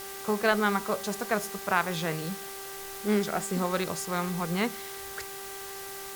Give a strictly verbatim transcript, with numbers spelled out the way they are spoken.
koľkrát mám ako, častokrát sú to práve ženy, mm. čo asi hovorí o svojom hodne,